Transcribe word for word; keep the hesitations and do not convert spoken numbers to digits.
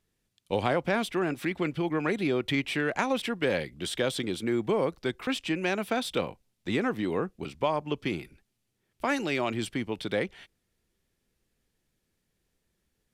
Ohio pastor and frequent Pilgrim Radio teacher Alistair Begg discussing his new book, The Christian Manifesto. The interviewer was Bob Lepine. Finally, on His People Today,